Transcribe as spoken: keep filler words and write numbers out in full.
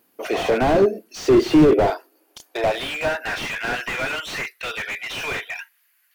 profesional se lleva la Liga Nacional de Baloncesto de Venezuela.